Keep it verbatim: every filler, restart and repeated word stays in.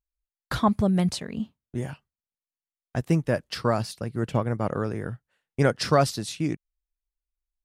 complementary. Yeah. I think that trust, like you were talking about earlier, you know, trust is huge.